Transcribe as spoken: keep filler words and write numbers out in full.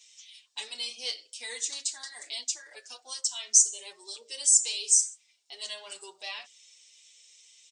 I'm going to hit carriage return or enter a couple of times so that I have a little bit of space, and then I want to go back.